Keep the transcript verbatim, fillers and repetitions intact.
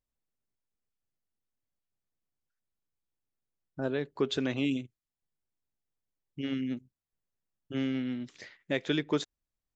अरे कुछ नहीं। हम्म। हम्म। एक्चुअली कुछ